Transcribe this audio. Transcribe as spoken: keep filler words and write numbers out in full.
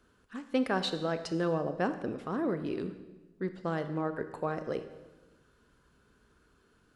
"I think I should like to know all about them if I were you," replied Margaret quietly.